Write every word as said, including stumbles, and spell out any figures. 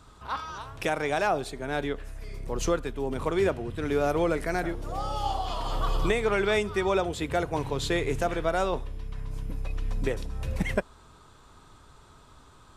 Que ha regalado ese canario. Por suerte tuvo mejor vida porque usted no le iba a dar bola al canario. Negro el veinte, bola musical Juan José. ¿Está preparado? Bien.